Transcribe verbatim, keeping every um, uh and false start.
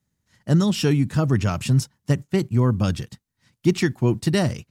And they'll show you coverage options that fit your budget. Get your quote today